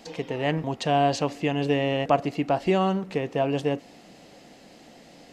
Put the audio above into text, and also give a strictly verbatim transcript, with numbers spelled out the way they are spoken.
que te den muchas opciones de participación, que te hables de